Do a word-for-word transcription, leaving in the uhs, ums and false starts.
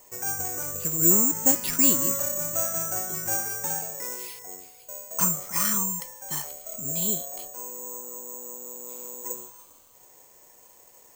through the trees, around the snake.